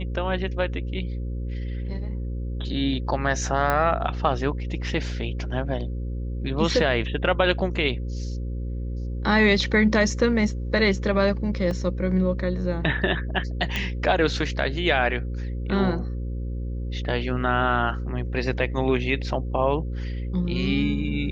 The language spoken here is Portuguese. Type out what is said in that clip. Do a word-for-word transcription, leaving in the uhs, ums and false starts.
Então a gente vai ter que, é. que começar a fazer o que tem que ser feito, né, velho? E você Isso... aí, você trabalha com o quê? Ah, eu ia te perguntar isso também. Peraí, você trabalha com o quê? Só pra me localizar. Cara, eu sou estagiário. Eu ah. estagio na uma empresa de tecnologia de São Paulo. Uhum. E